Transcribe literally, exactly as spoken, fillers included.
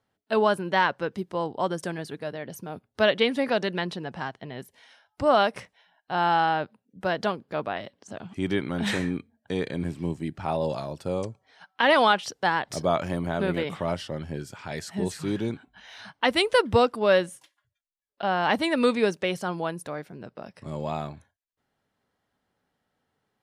it wasn't that, but people, all those donors would go there to smoke. But James Franco did mention the path in his book, uh, but don't go by it. So he didn't mention it in his movie Palo Alto. I didn't watch that about him having movie. a crush on his high school his, student. I think the book was. Uh, I think the movie was based on one story from the book. Oh wow.